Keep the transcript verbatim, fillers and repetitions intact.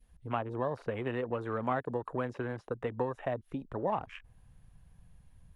You might as well say that it was a remarkable coincidence that they both had feet to wash.